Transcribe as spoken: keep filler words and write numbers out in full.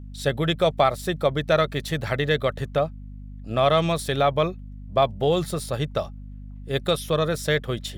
ସେଗୁଡ଼ିକ ପାର୍ସୀ କବିତାର କିଛି ଧାଡ଼ିରେ ଗଠିତ, ନରମ ସିଲାବଲ୍ ବା ବୋଲ୍ସ ସହିତ ଏକ ସ୍ୱରରେ ସେଟ୍ ହୋଇଛି ।